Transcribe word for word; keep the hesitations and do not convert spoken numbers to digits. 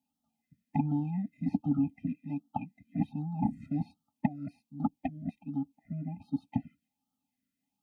The mayor is directly elected using a first-past-the-post electoral system.